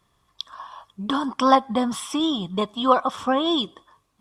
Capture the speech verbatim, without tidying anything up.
Don't let them see that you're afraid.